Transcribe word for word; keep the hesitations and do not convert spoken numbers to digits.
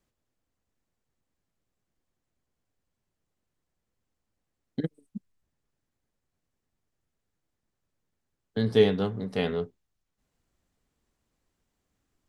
Entendo, entendo.